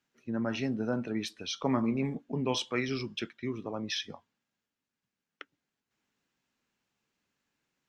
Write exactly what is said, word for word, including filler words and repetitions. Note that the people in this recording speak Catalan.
Tinguin amb agenda d'entrevistes com a mínim un dels països objectius de la missió.